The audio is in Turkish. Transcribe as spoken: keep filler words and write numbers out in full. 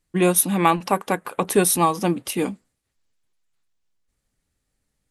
Biliyorsun hemen tak tak atıyorsun ağzına bitiyor.